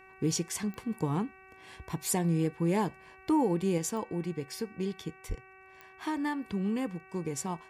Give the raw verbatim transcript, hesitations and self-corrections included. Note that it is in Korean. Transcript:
외식 상품권, 밥상 위에 보약, 또 오리에서 오리백숙 밀키트, 하남 동래북국에서